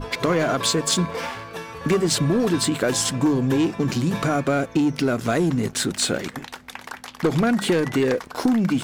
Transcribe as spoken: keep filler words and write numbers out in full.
Steuer absetzen, wird es Mode, sich als Gourmet und Liebhaber edler Weine zu zeigen. Doch mancher, der kundig